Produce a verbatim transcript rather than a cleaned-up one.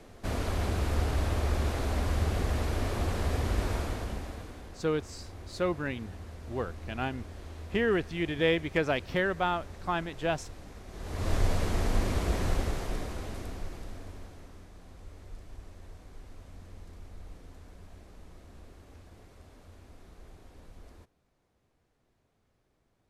So it's sobering work, and I'm here with you today because I care about climate justice.